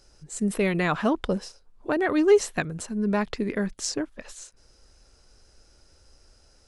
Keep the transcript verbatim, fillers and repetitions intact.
Since they are now helpless, why not release them and send them back to the Earth's surface?